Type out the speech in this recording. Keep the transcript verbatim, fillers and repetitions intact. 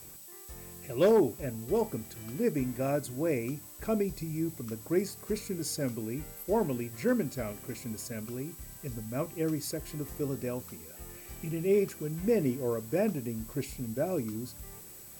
Hello and welcome to Living God's Way, coming to you from the Grace Christian Assembly, formerly Germantown Christian Assembly, in the Mount Airy section of Philadelphia. In an age when many are abandoning Christian values,